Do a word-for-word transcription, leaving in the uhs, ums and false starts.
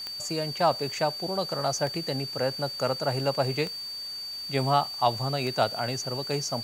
वासियांच्या अपेक्षा पूर्ण करण्यासाठी त्यांनी प्रयत्न करत राहिलं पाहिजे। जेव्हा आव्हानं येतात आणि सर्व काही